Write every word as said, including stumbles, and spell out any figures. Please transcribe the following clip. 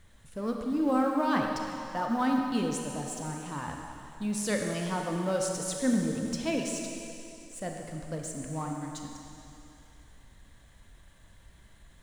Philip, you are right. That wine is the best I have. You certainly have a most discriminating taste, said the complacent wine merchant.